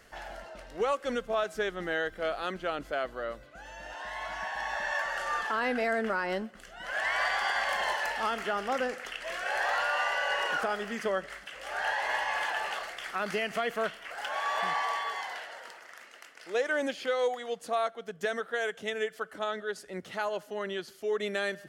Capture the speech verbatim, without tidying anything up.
Welcome to Pod Save America. I'm Jon Favreau. I'm Erin Ryan. I'm John Lovett. I'm Tommy Vitor. I'm Dan Pfeiffer. Later in the show, we will talk with the Democratic candidate for Congress in California's forty-ninth